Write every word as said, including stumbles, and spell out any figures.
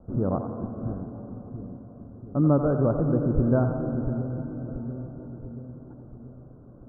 كثيرا. أما بعد أحبتي في الله،